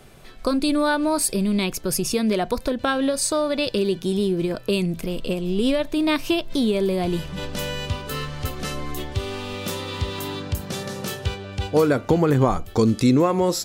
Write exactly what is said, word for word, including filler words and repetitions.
Continuamos en una exposición del apóstol Pablo sobre el equilibrio entre el libertinaje y el legalismo. Hola, ¿cómo les va? Continuamos